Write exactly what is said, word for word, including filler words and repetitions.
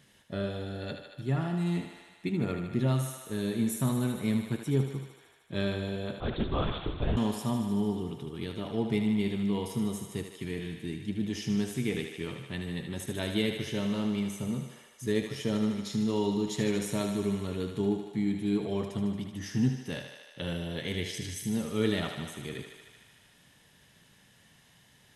Eee, yani, bilmiyorum, biraz, eee, insanların empati yapıp, eee, "Acaba, işte, ben olsam ne olurdu ya da o benim yerimde olsa nasıl tepki verirdi?" gibi düşünmesi gerekiyor. Hani, mesela Y kuşağından bir insanın Z kuşağının içinde olduğu çevresel durumları, doğup büyüdüğü ortamı bir düşünüp de, eee, eleştirisini öyle yapması gerek